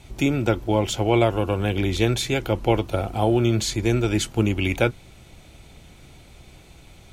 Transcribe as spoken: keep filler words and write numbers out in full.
Tim de qualsevol error o negligència que porta a un incident de disponibilitat